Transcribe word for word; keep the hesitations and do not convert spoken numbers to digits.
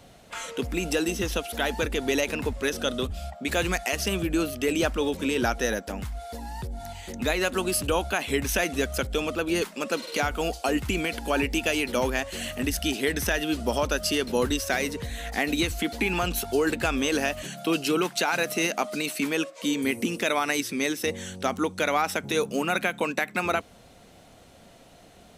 तो प्लीज़ जल्दी से सब्सक्राइब करके बेल आइकन को प्रेस कर दो, बिकॉज मैं ऐसे ही वीडियोस डेली आप लोगों के लिए लाते रहता हूँ। गाइज आप लोग इस डॉग का हेड साइज देख सकते हो, मतलब ये मतलब क्या कहूँ अल्टीमेट क्वालिटी का ये डॉग है। एंड इसकी हेड साइज भी बहुत अच्छी है, बॉडी साइज। एंड ये फिफ्टीन मंथ्स ओल्ड का मेल है। तो जो लोग चाह रहे थे अपनी फीमेल की मेटिंग करवाना इस मेल से, तो आप लोग करवा सकते हो। ओनर का कॉन्टैक्ट नंबर आप